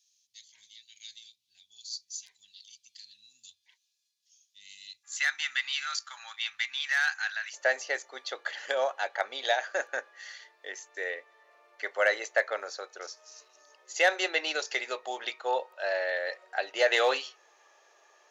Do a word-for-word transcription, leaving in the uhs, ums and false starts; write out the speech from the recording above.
de Freudiana Radio, la voz psicoanalítica del mundo. Eh, Sean bienvenidos, como bienvenida a la distancia escucho, creo, a Camila, este, que por ahí está con nosotros. Sean bienvenidos, querido público, eh, al día de hoy,